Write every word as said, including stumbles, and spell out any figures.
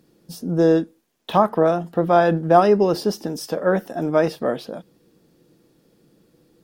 The Tok'ra provide valuable assistance to Earth and vice versa.